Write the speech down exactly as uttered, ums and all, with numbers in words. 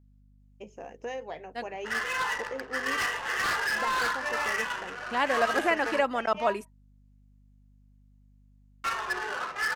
Eso, entonces, bueno, por ahí unir las cosas que te gustan. Claro, lo que pasa es que no quiero monopolizar.